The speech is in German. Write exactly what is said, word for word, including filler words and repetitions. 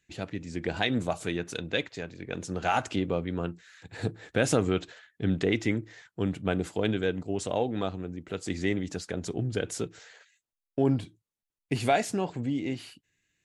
ich habe hier diese Geheimwaffe jetzt entdeckt, ja, diese ganzen Ratgeber, wie man besser wird im Dating, und meine Freunde werden große Augen machen, wenn sie plötzlich sehen, wie ich das Ganze umsetze. Und ich weiß noch, wie ich